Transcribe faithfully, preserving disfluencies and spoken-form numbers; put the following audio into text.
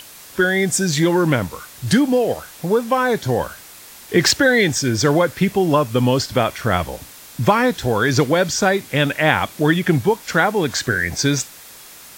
Experiences you'll remember. Do more with Viator. Experiences are what people love the most about travel. Viator is a website and app where you can book travel experiences